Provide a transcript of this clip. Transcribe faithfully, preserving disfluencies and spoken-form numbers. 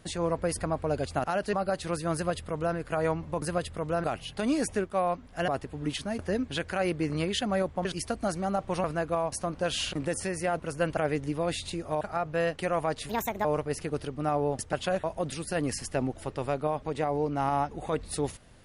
Unia Europejska ma polegać na tym, ale to pomagać rozwiązywać problemy krajom, bo rozwiązywać problemy graczy. To nie jest tylko debaty publicznej tym, że kraje biedniejsze mają pomysł. Istotna zmiana porządnego, stąd też decyzja prezydenta Sprawiedliwości o aby kierować wniosek do Europejskiego Trybunału Sprawiedliwości o odrzucenie systemu kwotowego podziału na uchodźców.